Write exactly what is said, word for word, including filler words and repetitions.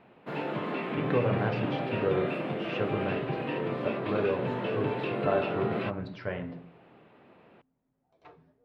He got a message to the Chevrolet that Rudolph would supply for the Cummins trained.